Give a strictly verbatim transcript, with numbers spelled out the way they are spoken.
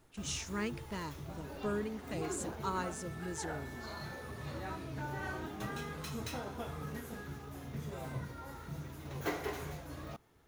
She shrank back with a burning face and eyes of misery.